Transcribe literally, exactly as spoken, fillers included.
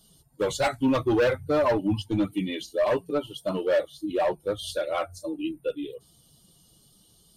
Del cert d'una coberta, alguns tenen finestra, altres estan oberts i altres cegats en l'interior.